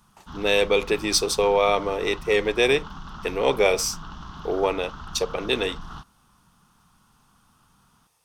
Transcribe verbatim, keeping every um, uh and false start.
nayaɓal tati so sowama e temedere e nogas wona capanɗe nayi.